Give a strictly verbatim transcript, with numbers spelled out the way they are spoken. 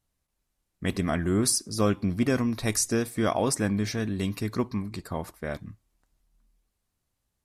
Mit dem Erlös sollten wiederum Texte für ausländische linke Gruppen gekauft werden.